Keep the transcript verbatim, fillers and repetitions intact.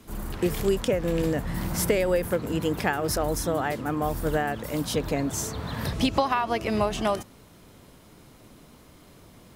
If we can stay away from eating cows also, I'm, I'm all for that, and chickens. People have like emotional